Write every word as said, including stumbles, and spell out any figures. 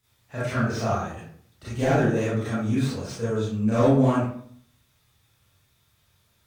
have turned aside. Together they have become useless. There is no one